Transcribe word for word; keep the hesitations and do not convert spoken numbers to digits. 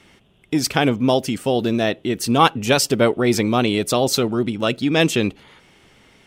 is kind of multifold in that it's not just about raising money. It's also, Ruby, like you mentioned,